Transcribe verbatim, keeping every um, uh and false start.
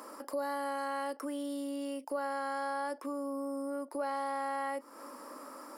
Quack, quack, quack, quack, quack.